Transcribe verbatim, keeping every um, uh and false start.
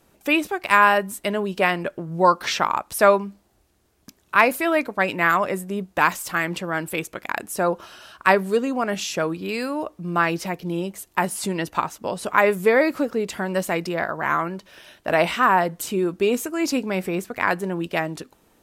Facebook ads in a weekend workshop. So I feel like right now is the best time to run Facebook ads. So I really want to show you my techniques as soon as possible. So I very quickly turned this idea around that I had to basically take my Facebook ads in a weekend